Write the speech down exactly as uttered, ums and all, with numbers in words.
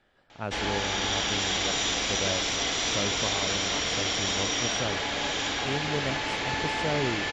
as we all have been watching for the so far in the last eighteen months or so. In the next episode,